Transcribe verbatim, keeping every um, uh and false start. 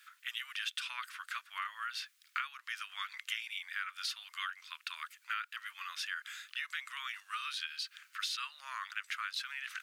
and you would just talk for a couple hours, I would be the one gaining out of this whole garden club talk, not everyone else here. You've been growing roses for so long and have tried so many different